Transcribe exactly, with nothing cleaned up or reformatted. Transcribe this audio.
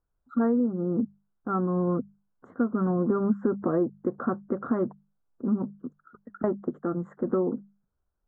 帰りに、あの、近くの業務スーパー行って買って帰っ、もう買って帰ってきたんですけど、